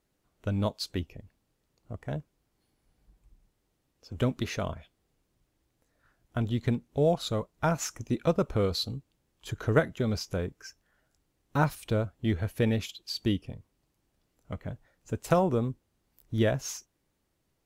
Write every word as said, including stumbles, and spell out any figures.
than not speaking. Okay? So don't be shy. And you can also ask the other person to correct your mistakes after you have finished speaking. Okay? So tell them, yes,